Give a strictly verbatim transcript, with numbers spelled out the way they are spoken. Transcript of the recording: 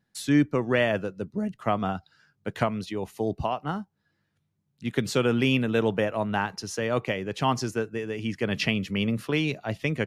super rare that the breadcrumber becomes your full partner, you can sort of lean a little bit on that to say, okay, the chances that, that he's going to change meaningfully, I think are